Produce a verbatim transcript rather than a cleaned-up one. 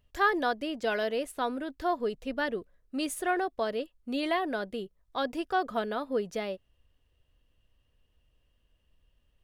ମୁଥା ନଦୀ ଜଳରେ ସମୃଦ୍ଧ ହୋଇଥିବାରୁ ମିଶ୍ରଣ ପରେ ନୀଳା ନଦୀ ଅଧିକ ଘନ ହୋଇଯାଏ ।